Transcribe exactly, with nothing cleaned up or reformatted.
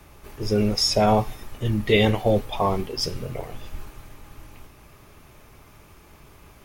is in the south and Dan Hole Pond is in the north.